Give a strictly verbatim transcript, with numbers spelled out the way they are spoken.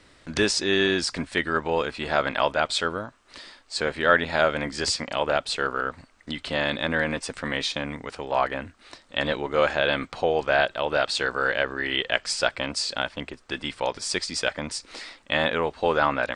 This is configurable if you have an L D A P server. So if you already have an existing L D A P server, you can enter in its information with a login, and it will go ahead and pull that L D A P server every X seconds. I think it, the default is sixty seconds, and it will pull down that